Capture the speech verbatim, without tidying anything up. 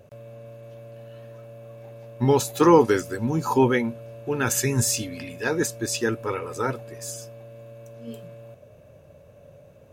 Mostró desde muy joven una sensibilidad especial para las artes.